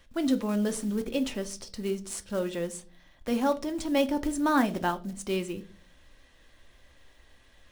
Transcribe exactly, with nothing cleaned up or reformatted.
Winterbourne listened with interest to these disclosures. They helped him to make up his mind about Miss Daisy.